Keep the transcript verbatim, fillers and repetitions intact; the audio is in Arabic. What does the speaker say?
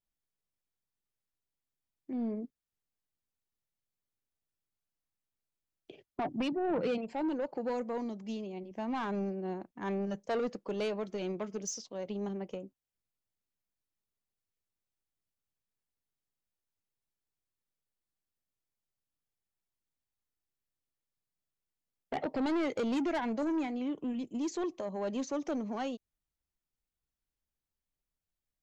إمم. آه، بيبقوا يعني فاهمة اللي هو كبار بقى وناضجين يعني فاهمة عن عن طلبة الكلية برضه يعني برضه لسه صغيرين مهما كان. لأ وكمان الليدر عندهم يعني ليه ليه سُلطة، هو ليه سُلطة إن هو ي